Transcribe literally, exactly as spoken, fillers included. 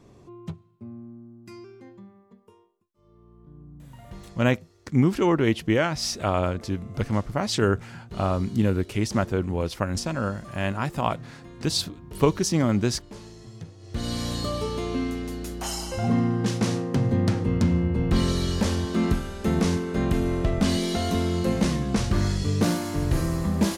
When I moved over to H B S uh, to become a professor, um, you know, the case method was front and center, and I thought this focusing on this.